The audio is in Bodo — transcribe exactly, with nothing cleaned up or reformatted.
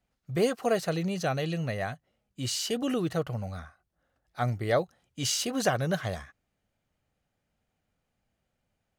बे फरायसालिनि जानाय-लोंनाया इसेबो लुबैथावथाव नङा; आं बेयाव इसेबो जानोनो हाया!